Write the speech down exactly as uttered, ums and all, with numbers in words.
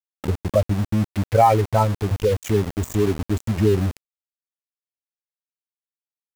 preoccupati di tutti, tra le tante dichiarazioni di queste ore, di questi giorni,